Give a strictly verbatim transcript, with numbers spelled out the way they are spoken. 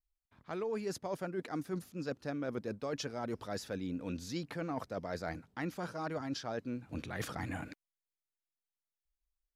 Hallo, hier ist Paul van Dyk. Am fünften September wird der Deutsche Radiopreis verliehen und Sie können auch dabei sein. Einfach Radio einschalten und live reinhören.